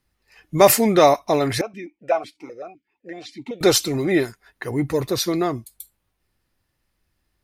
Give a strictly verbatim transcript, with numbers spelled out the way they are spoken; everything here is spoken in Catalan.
Va fundar a la Universitat d'Amsterdam l'Institut d'Astronomia, que avui porta el seu nom.